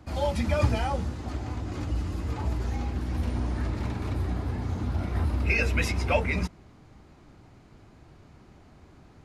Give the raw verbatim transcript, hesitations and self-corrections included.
More to go now. Here's Missus Goggins.